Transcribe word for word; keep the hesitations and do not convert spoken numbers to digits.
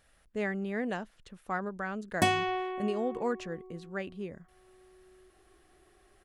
They are near enough to Farmer Brown's garden, and the old orchard is right here.